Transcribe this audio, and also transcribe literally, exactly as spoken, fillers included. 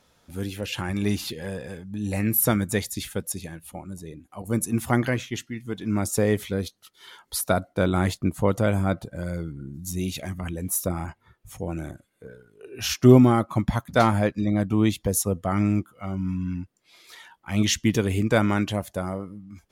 würde ich wahrscheinlich äh, Lenzer mit sechzig vierzig vorne sehen. Auch wenn es in Frankreich gespielt wird, in Marseille, vielleicht Stade da leicht einen Vorteil hat, äh, sehe ich einfach Lenzer vorne. Äh, Stürmer, kompakter, halten länger durch, bessere Bank, ähm, eingespieltere Hintermannschaft, da